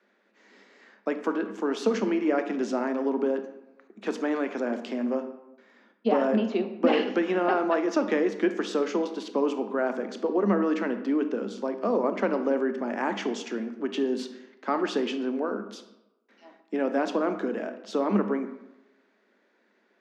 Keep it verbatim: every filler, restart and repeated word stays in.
Like for for social media, I can design a little bit, because mainly because I have Canva. Yeah, but, me too. but but you know, I'm like, it's okay. It's good for social. It's disposable graphics. But what am I really trying to do with those? Like, oh, I'm trying to leverage my actual strength, which is conversations and words. Yeah. You know, that's what I'm good at. So I'm going to bring